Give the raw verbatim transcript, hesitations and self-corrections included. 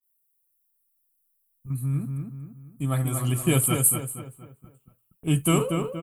Ujú. Imágenes religiosas. ¿Y tú?